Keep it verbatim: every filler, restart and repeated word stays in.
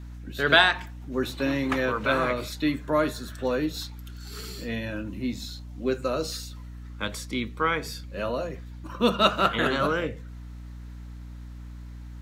We're They're back. We're staying at we're uh, Steve Price's place, and he's with us. That's Steve Price. L A In L A